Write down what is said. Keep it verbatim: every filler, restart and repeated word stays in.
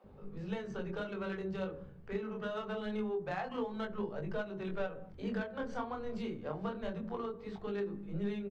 Vigilance అధికారులు వెల్లడించారు. పేలుడు పదార్థాలన్నీ ఓ బ్యాగ్ లో ఉన్నట్లు అధికారులు తెలిపారు. ఈ ఘటనకు సంబంధించి ఎవరిని అదుపులో తీసుకోలేదు. ఇంజనీరింగ్